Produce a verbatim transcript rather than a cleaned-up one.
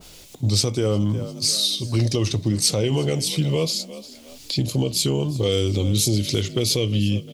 Und das hat ja, das bringt, glaube ich, der Polizei immer ganz viel was, die Information, weil dann wissen sie vielleicht besser, wie